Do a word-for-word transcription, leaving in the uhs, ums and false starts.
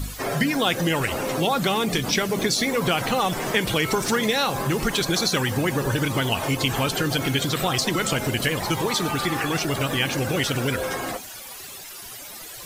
Be like Mary. Log on to Chumba Casino dot com and play for free now. No purchase necessary. Void where prohibited by law. eighteen plus terms and conditions apply. See website for details. The voice in the preceding commercial was not the actual voice of the winner.